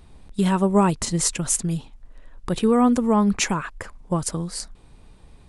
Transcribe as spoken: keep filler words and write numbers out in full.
You have a right to distrust me, but you are on the wrong track, Wattles.